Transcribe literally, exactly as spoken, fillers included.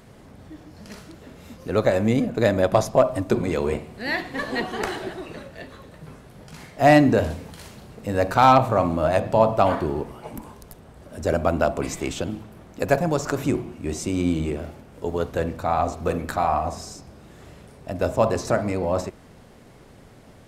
Dia look at me, look at my passport, and took me away. And uh, in the car from uh, airport down to Jalan Bandar police station, at that time was curfew. You see uh, overturned cars, burnt cars, and the thought that struck me was,